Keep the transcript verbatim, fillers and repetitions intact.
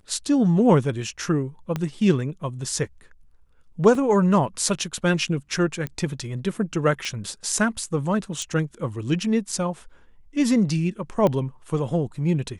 Still more that is true of the healing of the sick. Whether or not such expansion of church activity in different directions saps the vital strength of religion itself is indeed a problem for the whole community.